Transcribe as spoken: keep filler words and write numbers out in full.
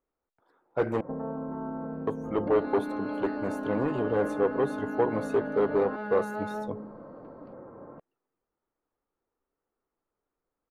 Одним в любой постконфликтной стране является вопрос реформы сектора безопасности.